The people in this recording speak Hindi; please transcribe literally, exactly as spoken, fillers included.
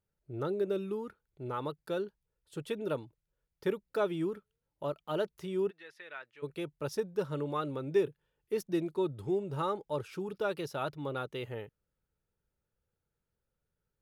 नंगनल्लूर, नामक्कल, सुचिंद्रम, थिरुक्कावीयूर और आलथ्थियूर जैसे राज्यों के प्रसिद्ध हनुमान मंदिर इस दिन को धूमधाम और शूरता के साथ मनाते हैं।